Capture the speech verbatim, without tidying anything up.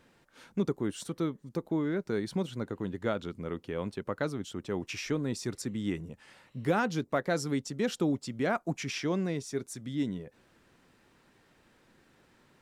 Ну, такое, что-то такое это, и смотришь на какой-нибудь гаджет на руке, он тебе показывает, что у тебя учащенное сердцебиение. Гаджет показывает тебе, что у тебя учащенное сердцебиение.